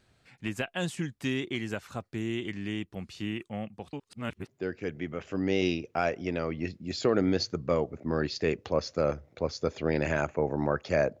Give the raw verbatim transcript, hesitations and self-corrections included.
les a insultés et les a frappés, et les pompiers ont porté. There could be, but for me, I, you know, you you sort of missed the boat with Murray State plus the plus the three and a half over Marquette.